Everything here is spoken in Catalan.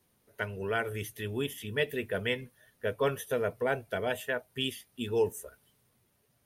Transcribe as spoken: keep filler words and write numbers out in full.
Rectangular distribuït simètricament que consta de planta baixa, pis i golfes.